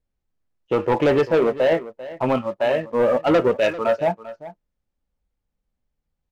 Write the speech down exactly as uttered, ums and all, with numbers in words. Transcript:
जो ढोकला जैसा ही होता है, खमन होता है, वो अलग होता है थोड़ा सा।